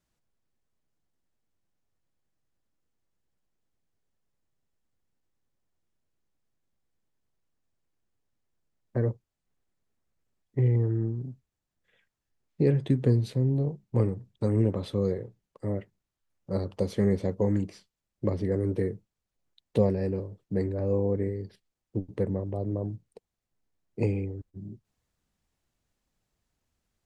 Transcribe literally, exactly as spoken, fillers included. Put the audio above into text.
Claro. Em, y ahora estoy pensando, bueno, a mí me pasó de, a ver, adaptaciones a cómics, básicamente toda la de los Vengadores, Superman, Batman. em,